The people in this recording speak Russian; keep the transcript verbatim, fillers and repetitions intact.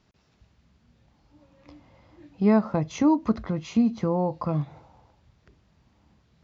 я хочу подключить окко